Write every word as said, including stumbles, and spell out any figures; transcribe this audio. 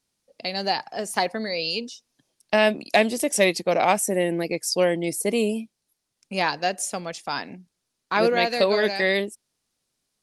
I know that aside from your age. Um, I'm just excited to go to Austin and like explore a new city. Yeah, that's so much fun. I With would rather my coworkers. Go to,